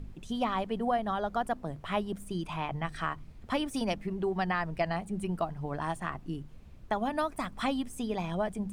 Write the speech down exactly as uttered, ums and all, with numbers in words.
ที่ย้ายไปด้วยเนาะแล้วก็จะเปิดไพ่ยิปซีแทนนะคะไพ่ยิปซีเนี่ยพิมพ์ดูมานานเหมือนกันนะจริงๆก่อนโหราศาสตร์อีกแต่ว่านอกจากไพ่ยิปซีแล้วอะจริง